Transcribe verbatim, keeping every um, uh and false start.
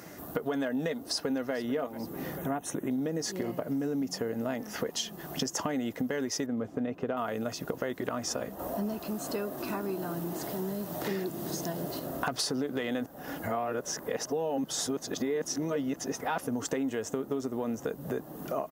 But when they're nymphs, when they're very young, they're absolutely minuscule, yeah. about a millimetre in length, which which is tiny. You can barely see them with the naked eye unless you've got very good eyesight. And they can still carry lines, can they, the nymph stage? Absolutely. And oh, that's the most dangerous. Those are the ones that, that